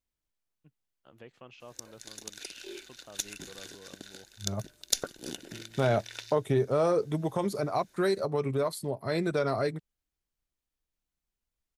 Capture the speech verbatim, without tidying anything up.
Wegfahren, Straßen, am besten an so einen Schutterweg oder so irgendwo. Ja. Naja, okay. Äh, du bekommst ein Upgrade, aber du darfst nur eine deiner eigenen